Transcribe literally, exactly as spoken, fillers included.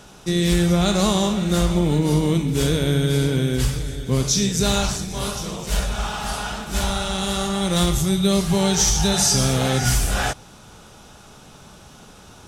برام نمونده با چی زخماتو رفت و پشت سر